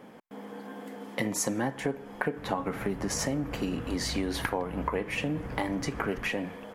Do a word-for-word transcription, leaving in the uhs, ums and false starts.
In symmetric cryptography, the same key is used for encryption and decryption.